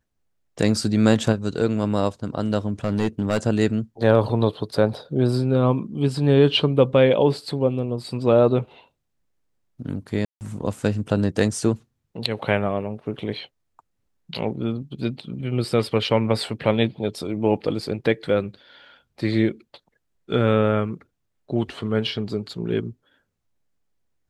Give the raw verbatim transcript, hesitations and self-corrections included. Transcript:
Denkst du, die Menschheit wird irgendwann mal auf einem anderen Planeten weiterleben? Ja, hundert Prozent. Wir sind ja, wir sind ja jetzt schon dabei, auszuwandern aus unserer Erde. Okay, auf welchem Planet denkst du? Ich habe keine Ahnung, wirklich. Aber Wir, wir wir müssen erst mal schauen, was für Planeten jetzt überhaupt alles entdeckt werden, die ähm, gut für Menschen sind zum Leben.